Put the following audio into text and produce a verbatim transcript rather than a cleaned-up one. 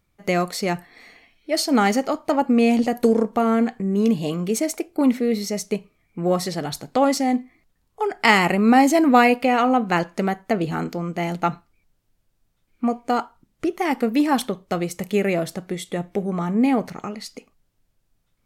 teoksia, jossa naiset ottavat miehiltä turpaan niin henkisesti kuin fyysisesti vuosisadasta toiseen, on äärimmäisen vaikea olla välttämättä vihan tunteelta. Mutta pitääkö vihastuttavista kirjoista pystyä puhumaan neutraalisti?